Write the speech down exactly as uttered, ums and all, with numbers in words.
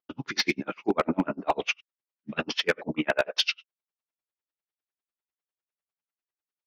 Les oficines governamentals van ser acomiadats.